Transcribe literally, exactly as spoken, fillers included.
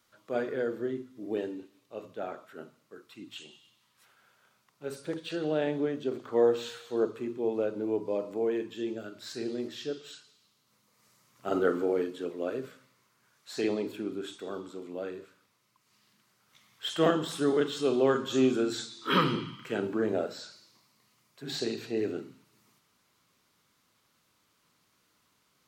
by every wind of doctrine or teaching. That's picture language, of course, for people that knew about voyaging on sailing ships, on their voyage of life, sailing through the storms of life. Storms through which the Lord Jesus can bring us to safe haven.